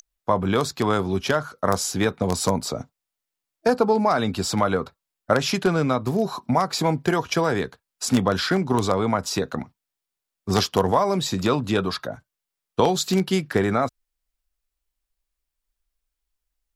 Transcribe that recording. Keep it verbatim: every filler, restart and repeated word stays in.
поблескивая в лучах рассветного солнца. Это был маленький самолет, рассчитанный на двух, максимум трех человек, с небольшим грузовым отсеком. За штурвалом сидел дедушка. Толстенький, коренастый.